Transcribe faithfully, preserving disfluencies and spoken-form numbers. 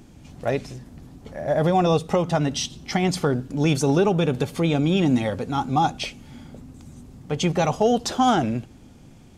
right? Every one of those protons that's transferred leaves a little bit of the free amine in there, but not much. But you've got a whole ton